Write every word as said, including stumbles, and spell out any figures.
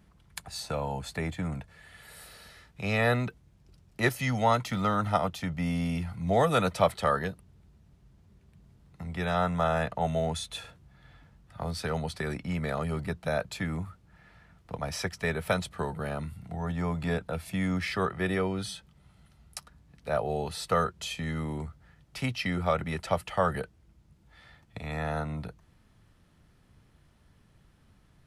So stay tuned. And if you want to learn how to be more than a tough target and get on my almost, I would say almost daily email, you'll get that too. But my six-day defense program, where you'll get a few short videos that will start to teach you how to be a tough target. And